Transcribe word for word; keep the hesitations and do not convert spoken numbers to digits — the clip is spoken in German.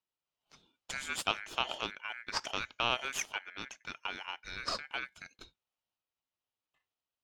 Das ist einfach ein unbestreitbares Fundament der allerersten Antik.